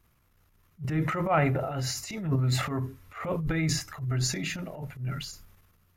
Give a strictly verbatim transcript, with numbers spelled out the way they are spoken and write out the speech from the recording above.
They provide a stimulus for prop-based conversation openers.